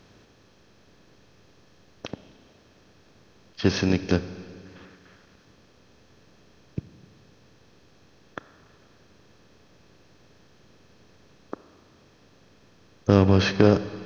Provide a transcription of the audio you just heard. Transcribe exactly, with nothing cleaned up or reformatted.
Kesinlikle. Daha başka